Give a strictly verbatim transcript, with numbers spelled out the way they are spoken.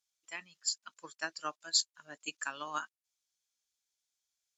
britànics a portar tropes a Batticaloa.